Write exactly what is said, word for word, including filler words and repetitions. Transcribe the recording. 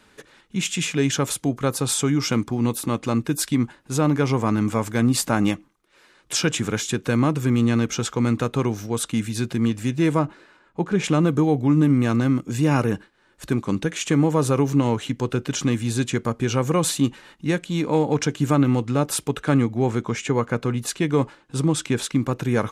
i ściślejsza współpraca z Sojuszem Północnoatlantyckim zaangażowanym w Afganistanie. Trzeci wreszcie temat, wymieniany przez komentatorów włoskiej wizyty Miedwiediewa, określany był ogólnym mianem wiary. W tym kontekście mowa zarówno o hipotetycznej wizycie papieża w Rosji, jak i o oczekiwanym od lat spotkaniu głowy Kościoła katolickiego z moskiewskim patriarchą